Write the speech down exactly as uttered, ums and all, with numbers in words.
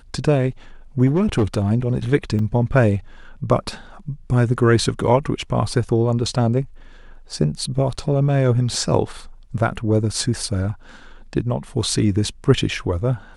Today we were to have dined on its victim Pompey, but by the grace of God, which passeth all understanding, since Bartolomeo himself, that weather soothsayer, did not foresee this British weather,